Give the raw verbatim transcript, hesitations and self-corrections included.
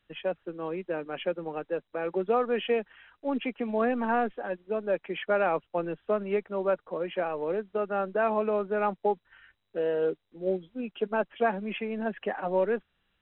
نشست نهایی در مشهد مقدس برگزار بشه. اون چی که مهم هست، عزیزان در کشور افغانستان یک نوبت کاهش عوارض دادن. در حال حاضر هم خب موضوعی که مطرح میشه این هست که عوارض